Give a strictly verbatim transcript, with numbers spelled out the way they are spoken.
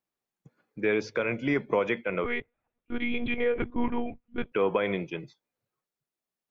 There is currently a project underway to re-engineer the Kudu with turbine engines.